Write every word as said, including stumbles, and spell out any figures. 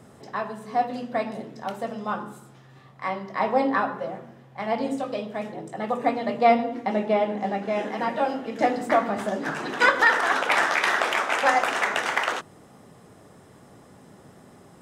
I was heavily pregnant. I was seven months. And I went out there, and I didn't stop getting pregnant. And I got pregnant again and again and again, and I don't intend to stop myself. But